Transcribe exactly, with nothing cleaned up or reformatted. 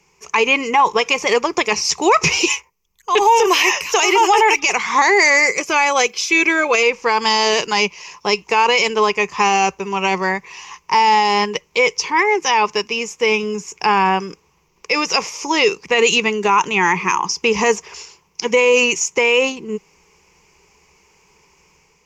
I didn't know. Like I said, it looked like a scorpion. Oh my god. So I didn't want her to get hurt. So I like shooed her away from it and I like got it into like a cup and whatever. And it turns out that these things, um, it was a fluke that it even got near our house because they stay